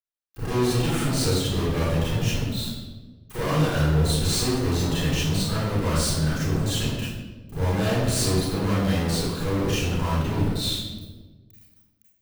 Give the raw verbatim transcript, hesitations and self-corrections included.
Propose differences to the above intentions. For other animals, perceive these intentions only by some natural instinct, while man perceives them by means of coalition ideas.